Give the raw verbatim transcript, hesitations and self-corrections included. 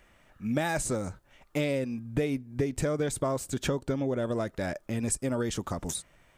Massa, and they they tell their spouse to choke them or whatever like that, and it's interracial couples.